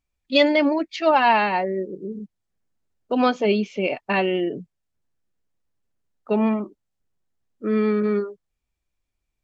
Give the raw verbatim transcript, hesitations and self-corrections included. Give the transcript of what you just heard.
tiende mucho al, ¿cómo se dice? Al, como, mm,